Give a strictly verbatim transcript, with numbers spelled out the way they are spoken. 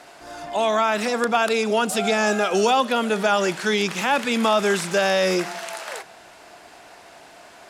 All right, hey everybody, once again, welcome to Valley Creek. Happy Mother's Day.